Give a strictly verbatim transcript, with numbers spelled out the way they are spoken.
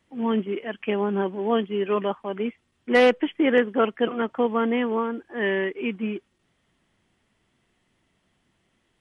وانجی ارکوان ها بو وانجی رولا خالیس لی پشتی رزگار کرنا کوبانه وان ایدی